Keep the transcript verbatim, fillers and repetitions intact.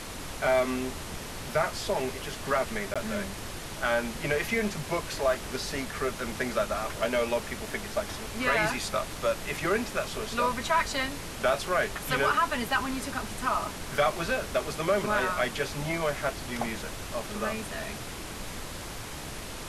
Um, that song, it just grabbed me that day. Mm. And, you know, if you're into books like The Secret and things like that, I know a lot of people think it's like some yeah. crazy stuff, but if you're into that sort of stuff... Law of Attraction. That's right. So you what know, happened? Is that when you took up guitar? That was it. That was the moment. Wow. I, I just knew I had to do music after Amazing. that. Amazing.